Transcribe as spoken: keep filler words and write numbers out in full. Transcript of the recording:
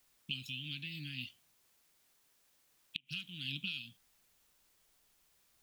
ปล่อยของออกมาได้ยังไงผิดพลาดตรงไหนหรือเปล่า